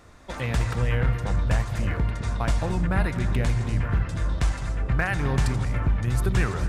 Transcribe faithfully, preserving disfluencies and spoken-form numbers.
and clear from backfield by automatically getting nearer. Manual dimming means the mirror